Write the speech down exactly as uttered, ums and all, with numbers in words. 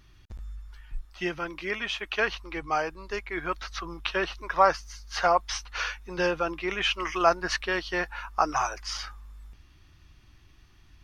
Die Evangelische Kirchengemeinde gehört zum Kirchenkreis Zerbst in der Evangelischen Landeskirche Anhalts.